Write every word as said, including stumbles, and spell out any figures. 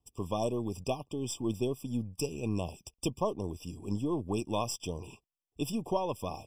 provider with doctors who are there for you day and night to partner with you in your weight loss journey. If you qualify,